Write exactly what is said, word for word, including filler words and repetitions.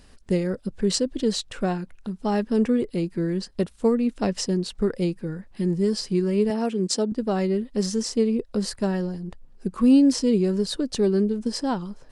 There, a precipitous tract of five hundred acres at forty-five cents per acre, and this he laid out and subdivided as the city of Skyland, the Queen City of the Switzerland of the South.